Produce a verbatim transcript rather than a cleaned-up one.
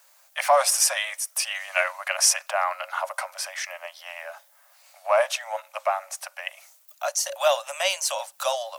If I was to say to you, you know, we're going to sit down and have a conversation in a year, where do you want the band to be? I'd say, well, the main sort of goal